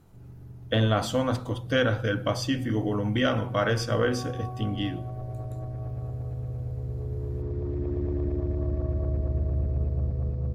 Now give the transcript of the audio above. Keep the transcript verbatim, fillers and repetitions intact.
En las zonas costeras del Pacífico colombiano parece haberse extinguido.